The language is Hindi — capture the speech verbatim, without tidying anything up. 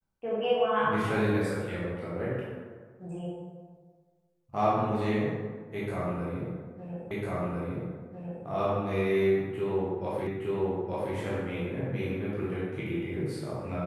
क्योंकि वहाँ। मिश्रा जी ने ऐसा किया मतलब, राइट? जी। आप मुझे एक काम करिए, हम्म। एक काम करिए, हम्म। आप मेरे जो ऑफिशियल मेल है, मेल में प्रोजेक्ट की डिटेल्स अपना